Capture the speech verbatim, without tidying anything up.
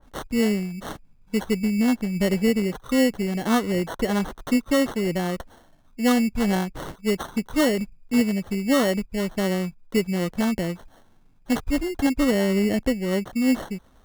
feelings. This could be nothing but a hideous cruelty and outrage to ask too closely about. One, perhaps, which he could, even if he would, poor fellow, give no account of, has put him temporarily at the world's mercy.